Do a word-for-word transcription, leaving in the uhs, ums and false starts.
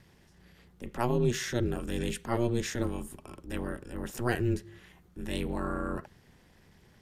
They probably shouldn't have. They they probably should have. Uh, they were they were threatened. They were